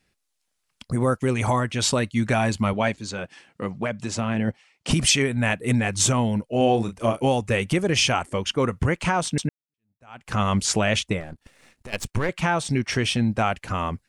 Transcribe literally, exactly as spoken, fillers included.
We work really hard, just like you guys. My wife is a, a web designer. Keeps you in that in that zone all uh, all day. Give it a shot, folks. Go to brickhouse nutrition dot com slash Dan. That's brickhouse nutrition dot com